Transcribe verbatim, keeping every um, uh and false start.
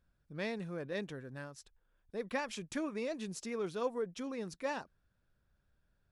The man who had entered announced, "They've captured two of the engine stealers over at Julian's Gap."